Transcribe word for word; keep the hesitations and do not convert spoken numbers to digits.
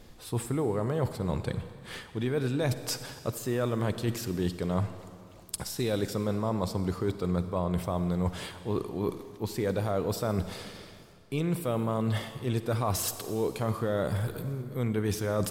så förlorar man ju också någonting. Och det är väldigt lätt att se alla de här krigsrubrikerna, se liksom en mamma som blir skjuten med ett barn i famnen och, och, och, och se det här, och sen inför man i lite hast och kanske under viss rädsla